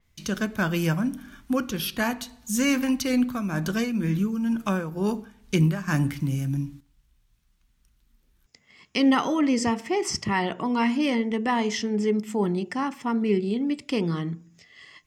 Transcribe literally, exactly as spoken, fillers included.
reparieren, muss die Stadt siebzehn Komma drei Millionen Euro in der Hand nehmen. In der Oliser Festhall engagieren die Bayerischen Symphoniker Familien mit Kindern.